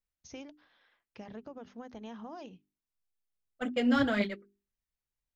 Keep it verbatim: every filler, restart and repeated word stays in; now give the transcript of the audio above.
decir qué rico perfume tenías hoy. ¿Por qué no, Noelia?